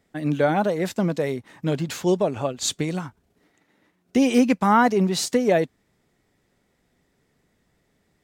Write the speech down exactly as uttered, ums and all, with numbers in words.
en lørdag eftermiddag, når dit fodboldhold spiller. Det er ikke bare at investere i